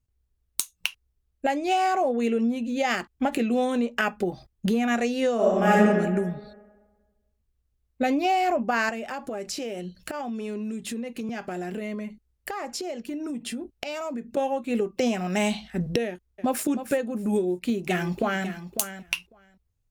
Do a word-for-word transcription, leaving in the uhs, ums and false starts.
Lanyero owilo nyig yat ma kilwongo ni apple gin aryo ma alum alum. Lanyero obaro i apple acel ka omiyo nucune ki nyampala reme ka acel ki nucu en obipoko ki lutinone adek ma pud pe gudwogo ki i gang kwan.